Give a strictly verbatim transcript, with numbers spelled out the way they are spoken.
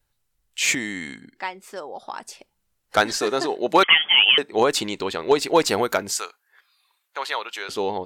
去干涉我花钱，干涉，但是我不会，我会请你多想。我以前我以前会干涉，但我现在我就觉得说，